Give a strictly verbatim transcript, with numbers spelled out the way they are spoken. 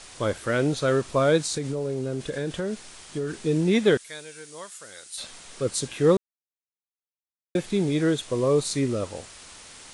"My friends," I replied, signaling them to enter, "you're in neither Canada nor France, but securely fifty meters below sea level."